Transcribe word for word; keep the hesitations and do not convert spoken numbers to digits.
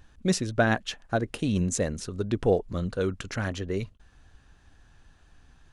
Missus Batch had a keen sense of the deportment owed to tragedy.